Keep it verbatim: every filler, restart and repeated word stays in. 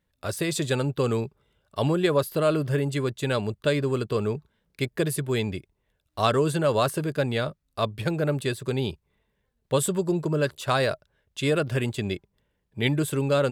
అశేష జనంతోనూ, అమూల్య వస్త్రాలు ధరించి వచ్చిన ముత్తయిదువులతోనూ, కిక్కిరిసిపోయింది. ఆ రోజున వాసవికన్య అభ్యంగనం చేసుకుని, పసుపు కుంకుమల ఛాయ చీర ధరించింది. నిండు శృంగారం